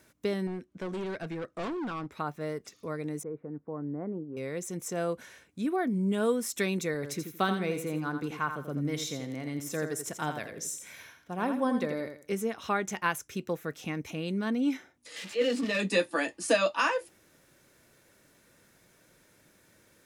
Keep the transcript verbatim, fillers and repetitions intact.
been the leader of your own nonprofit organization for many years, and so you are no stranger to, to fundraising on behalf of a mission and in service to others. But I wonder, is it hard to ask people for campaign money? It is no different. So I've